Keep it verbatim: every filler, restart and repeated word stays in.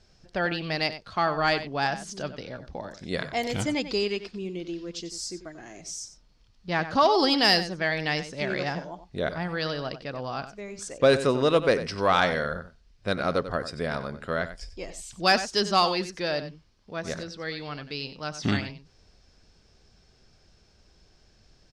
thirty minute car ride west of the airport. Yeah. And it's in a gated community, which is super nice. Yeah, Coalina is a very nice area. Beautiful. Yeah. I really like it a lot. It's very safe. But it's a little bit drier than other parts of the island, correct? Yes. West is always good. West yeah. is where you want to be. Less rain.